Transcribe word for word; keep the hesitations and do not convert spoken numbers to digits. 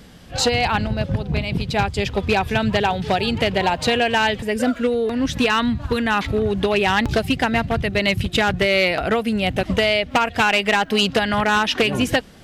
Ce anume pot beneficia acești copii? Aflăm de la un părinte, de la celălalt. De exemplu, nu știam până acum doi ani că fiica mea poate beneficia de rovinietă, de parcare gratuită în oraș, că există